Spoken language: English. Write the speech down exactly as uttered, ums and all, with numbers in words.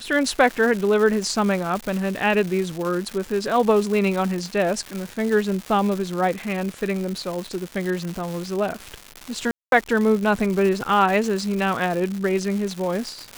Mister Inspector had delivered his summing up and had added these words with his elbows leaning on his desk and the fingers and thumb of his right hand fitting themselves to the fingers and thumb of his left. Mister Inspector moved nothing but his eyes as he now added, raising his voice,